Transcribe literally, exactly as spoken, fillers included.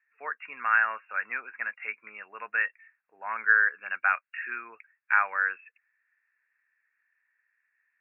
fourteen miles, so I knew it was going to take me a little bit longer than about two hours.